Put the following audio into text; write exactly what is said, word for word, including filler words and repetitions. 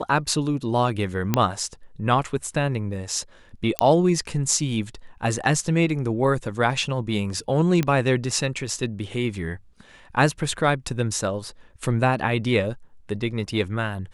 absolute lawgiver must, notwithstanding this, be always conceived as estimating the worth of rational beings only by their disinterested behavior, as prescribed to themselves. From that idea, the dignity of man,